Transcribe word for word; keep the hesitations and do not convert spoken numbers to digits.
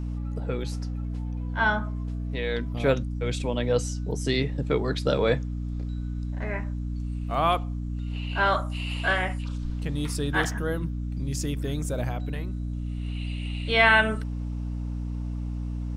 the host. Oh. Here, try oh. to host one, I guess. We'll see if it works that way. Okay. Up. Oh. Uh, Can you see this, uh, Grim? Can you see things that are happening? Yeah, I'm